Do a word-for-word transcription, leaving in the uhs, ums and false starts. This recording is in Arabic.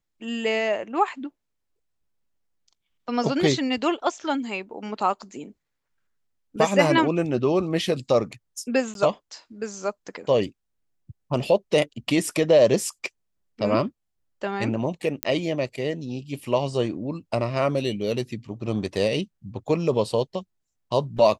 ل- لوحده. فما اظنش اوكي، ان دول اصلا هيبقوا متعاقدين. بس فاحنا احنا هنقول ان دول مش التارجت، صح؟ بالظبط بالظبط كده. طيب، هنحط كيس كده ريسك، امم تمام؟ تمام. ان ممكن اي مكان يجي في لحظة يقول انا هعمل اللويالتي بروجرام بتاعي بكل بساطة، هطبع